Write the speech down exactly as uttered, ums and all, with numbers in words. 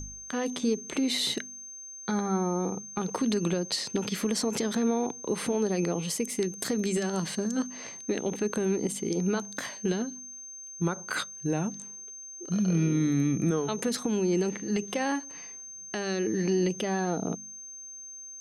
qui est plus un, un coup de glotte. Donc il faut le sentir vraiment au fond de la gorge. Je sais que c'est très bizarre à faire, mais on peut quand même essayer. Mak-la. Mak-la. Euh, mmh, non. Un peu trop mouillé. Donc le K, euh, le K